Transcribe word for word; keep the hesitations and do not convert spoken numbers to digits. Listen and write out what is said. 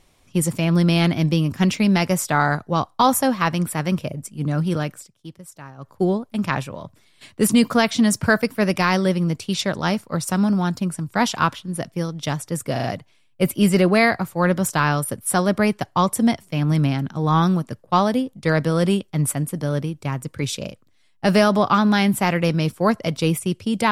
He's a family man, and being a country megastar while also having seven kids, you know he likes to keep his style cool and casual. This new collection is perfect for the guy living the t-shirt life or someone wanting some fresh options that feel just as good. It's easy to wear, affordable styles that celebrate the ultimate family man, along with the quality, durability, and sensibility dads appreciate. Available online Saturday, May fourth at j c p dot